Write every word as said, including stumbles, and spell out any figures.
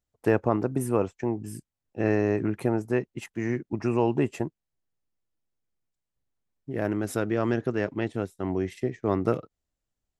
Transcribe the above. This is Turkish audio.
da yapan da biz varız. Çünkü biz e, ülkemizde iş gücü ucuz olduğu için yani mesela bir Amerika'da yapmaya çalışsam bu işi şu anda